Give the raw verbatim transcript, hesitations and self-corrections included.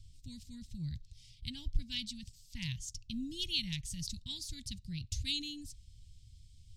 four four four, and I'll provide you with fast, immediate access to all sorts of great trainings,